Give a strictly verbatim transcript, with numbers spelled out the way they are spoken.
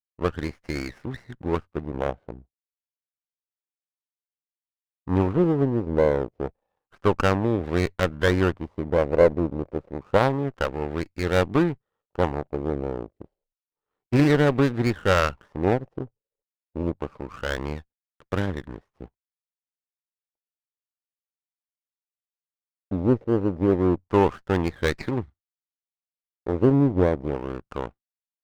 во Христе Иисусе Господе нашим. Неужели вы не знаете, что кому вы отдаете себя в рабы для послушания, того вы и рабы, кому повинуетесь? Или рабы греха к смерти, или послушания к праведности? Если же делаю то, что не хочу, уже не я делаю то,